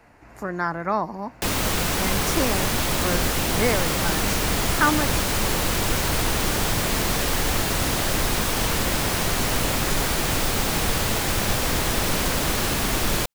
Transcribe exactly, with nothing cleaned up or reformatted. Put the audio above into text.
for not at all, and ten for very much. How much?